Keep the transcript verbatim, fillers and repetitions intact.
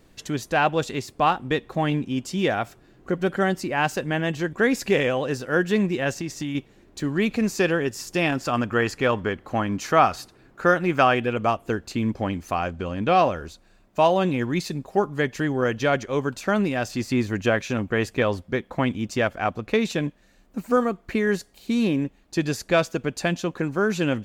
to establish a spot Bitcoin E T F, cryptocurrency asset manager Grayscale is urging the S E C to reconsider its stance on the Grayscale Bitcoin Trust, currently valued at about thirteen point five billion dollars. Following a recent court victory where a judge overturned the S E C's rejection of Grayscale's Bitcoin E T F application, the firm appears keen to discuss the potential conversion of